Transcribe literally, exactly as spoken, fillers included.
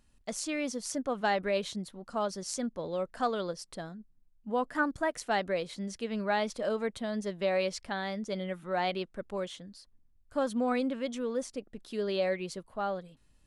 A series of simple vibrations will cause a simple or colorless tone, while complex vibrations giving rise to overtones of various kinds and in a variety of proportions cause more individualistic peculiarities of quality.